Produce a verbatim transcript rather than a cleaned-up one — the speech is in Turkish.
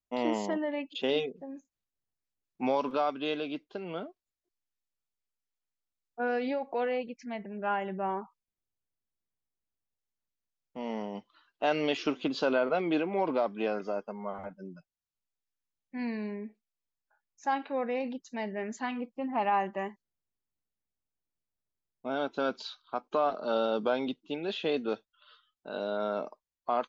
Hmm. Kiliselere Şey gittim. Mor Gabriel'e gittin mi? Ee, yok oraya gitmedim galiba. Hmm. En meşhur kiliselerden biri Mor Gabriel zaten Mardin'de. Hmm. Sanki oraya gitmedim. Sen gittin herhalde. Evet, evet. Hatta e, ben gittiğimde şeydi. e,